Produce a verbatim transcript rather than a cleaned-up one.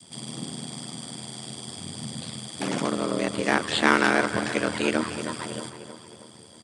Me acuerdo, lo voy a tirar. Se van a ver por qué lo tiro.